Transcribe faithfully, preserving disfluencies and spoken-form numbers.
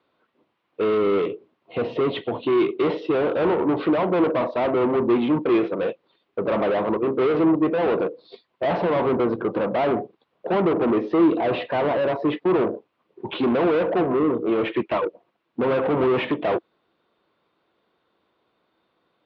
é, recente, porque esse ano, no final do ano passado, eu mudei de empresa, né? Eu trabalhava numa empresa e mudei para outra. Essa nova empresa que eu trabalho, quando eu comecei, a escala era seis por um, o que não é comum em hospital. Não é comum em hospital.